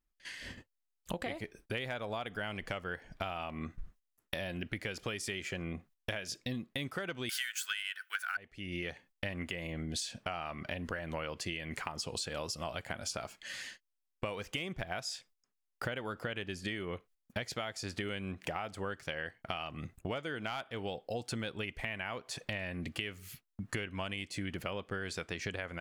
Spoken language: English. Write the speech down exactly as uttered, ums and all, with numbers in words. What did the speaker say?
Okay. They had a lot of ground to cover. Um, and because PlayStation has an incredibly huge lead with I P and games um, and brand loyalty and console sales and all that kind of stuff. But with Game Pass, credit where credit is due, Xbox is doing God's work there. Um, whether or not it will ultimately pan out and give good money to developers that they should have in